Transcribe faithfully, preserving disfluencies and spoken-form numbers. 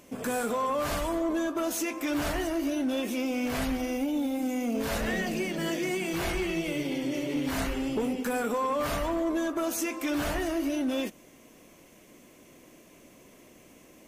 करोड़ों में बस एक मैं ही नहीं, मैं ही नहीं, उन करोड़ों में बस एक मैं ही नहीं।